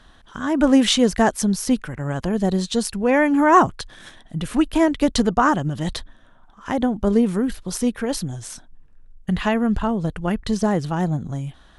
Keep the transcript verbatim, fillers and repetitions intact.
I believe she has got some secret or other that is just wearing her out, and if we can't get to the bottom of it, I don't believe Ruth will see Christmas." And Hiram Powlett wiped his eyes violently.